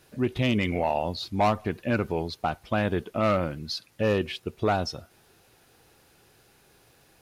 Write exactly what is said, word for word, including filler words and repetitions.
Retaining walls, marked at intervals by planted urns, edge the plaza.